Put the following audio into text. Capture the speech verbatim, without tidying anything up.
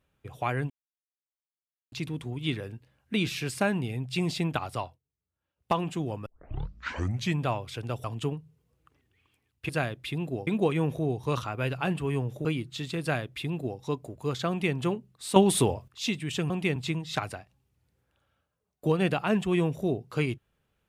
华人基督徒一人历时三年精心打造，帮助我们沉浸到神的光中。在苹果苹果用户和海外的安卓用户可以直接在苹果和谷歌商店中搜索戏剧圣商店经下载，国内的安卓用户可以